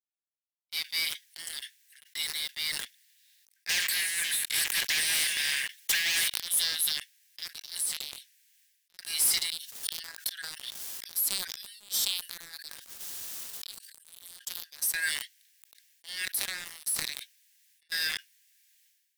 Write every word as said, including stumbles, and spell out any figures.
ebe nọ rute n'ebe nọ aka akataghị ma chọwa ụzọ ọzọ ọ ga-esiri nwa atụrụ ahụ ọsị ya onye isi gara aga ịhụ ihe ọjọọ gbasara m. Nwa atụrụ ahụ sịrị, ma